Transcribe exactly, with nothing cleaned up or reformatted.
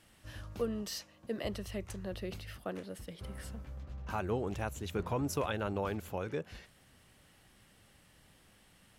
Und im Endeffekt sind natürlich die Freunde das Wichtigste. Hallo und herzlich willkommen zu einer neuen Folge.